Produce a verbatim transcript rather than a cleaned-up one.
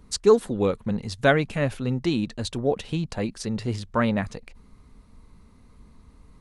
skillful workman is very careful indeed as to what he takes into his brain attic.